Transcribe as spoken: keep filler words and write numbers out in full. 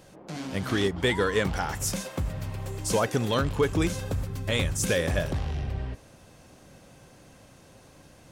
and create bigger impacts, so I can learn quickly and stay ahead.